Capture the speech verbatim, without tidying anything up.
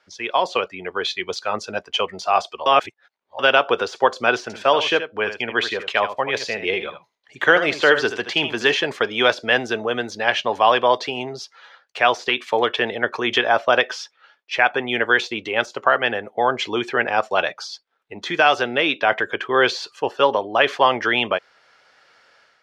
also at the University of Wisconsin at the Children's Hospital. Followed that up with a sports medicine fellowship with University of California, San Diego. He currently serves as the team physician for the U S men's and women's national volleyball teams, Cal State Fullerton Intercollegiate Athletics, Chapman University Dance Department, and Orange Lutheran Athletics. In two thousand eight, Doctor Koutouris fulfilled a lifelong dream by